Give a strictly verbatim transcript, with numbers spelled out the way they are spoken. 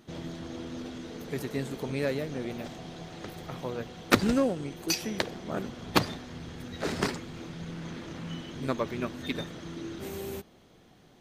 Este tiene su comida allá y me viene a, a joder. No, mi cuchillo, hermano. No, papi, no, quita.